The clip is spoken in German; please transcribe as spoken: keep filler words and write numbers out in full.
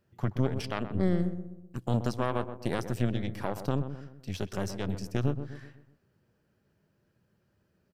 Kultur entstanden. Mhm. Und das war aber die erste Firma, die wir gekauft haben, die seit dreißig Jahren existiert hat.